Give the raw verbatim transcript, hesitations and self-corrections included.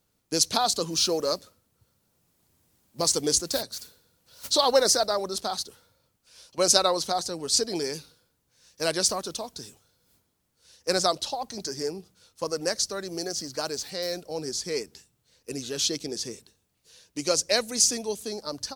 This pastor who showed up must have missed the text. So I went and sat down with this pastor. I went and sat down with this pastor, we're sitting there, and I just started to talk to him. And as I'm talking to him, for the next thirty minutes, he's got his hand on his head, and he's just shaking his head. Because every single thing I'm telling